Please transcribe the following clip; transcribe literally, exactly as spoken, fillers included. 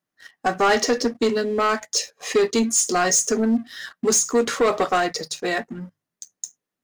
erweiterte Binnenmarkt für Dienstleistungen muss gut vorbereitet werden.